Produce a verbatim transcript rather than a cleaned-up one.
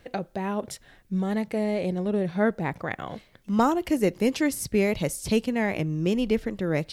about Monica and a little bit of her background. Monica's adventurous spirit has taken her in many different directions.